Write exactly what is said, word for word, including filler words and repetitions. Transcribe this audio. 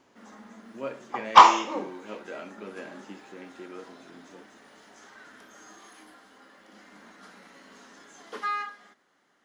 What can I do to help the uncles and aunties clearing tables and sweeping floors?